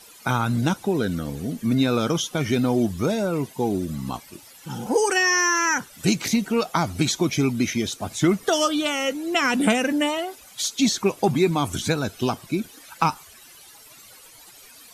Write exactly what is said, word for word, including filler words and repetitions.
A na kolenou měl roztaženou velkou mapu. Hurá! Vykřikl a vyskočil, když je spatřil. To je nádherné! Stiskl oběma vřele tlapky a